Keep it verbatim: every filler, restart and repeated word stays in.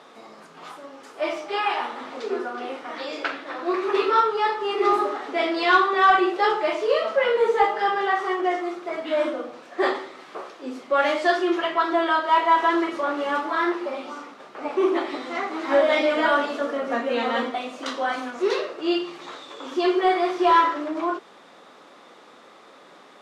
Es que un primo mío tiene, tenía un lorito que siempre me sacaba la sangre de este dedo. Y por eso siempre cuando lo agarraba me ponía guantes. Yo tenía un lorito que vivía noventa y cinco años. Y, y siempre decía...